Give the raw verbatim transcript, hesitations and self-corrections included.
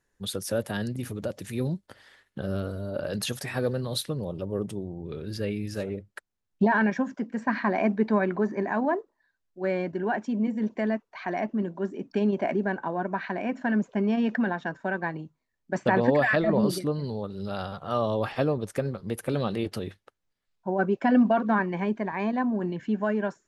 مسلسلات عندي فبدأت فيهم. آه، انت شفتي حاجة منه اصلا ولا برضو زي زيك؟ لا، انا شفت التسع حلقات بتوع الجزء الاول، ودلوقتي نزل ثلاث حلقات من الجزء الثاني تقريبا او اربع حلقات، فانا مستنياه يكمل عشان اتفرج عليه. بس طب على هو فكرة حلو عجبني جدا. اصلا ولا؟ اه هو حلو، بيتكلم بيتكلم عن ايه طيب؟ هو بيتكلم برضه عن نهاية العالم، وان في فيروس